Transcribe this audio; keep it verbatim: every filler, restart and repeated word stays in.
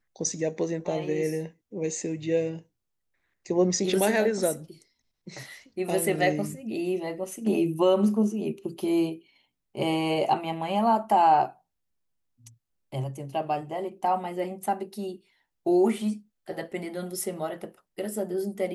Conseguir aposentar Mas... velha vai ser o dia que eu vou me sentir mais realizado. E você vai conseguir, vai conseguir. Vamos conseguir, porque é, a minha mãe, ela tá... Ela tem o trabalho dela e tal, mas a gente sabe que hoje, a depender de onde você mora, até, graças a Deus,